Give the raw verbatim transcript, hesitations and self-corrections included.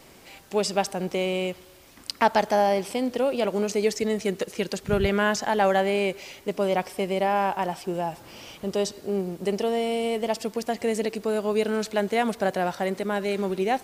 pues bastante apartada del centro y algunos de ellos tienen ciertos problemas a la hora de, de poder acceder a, a la ciudad. Entonces, dentro de, de las propuestas que desde el equipo de gobierno nos planteamos para trabajar en tema de movilidad,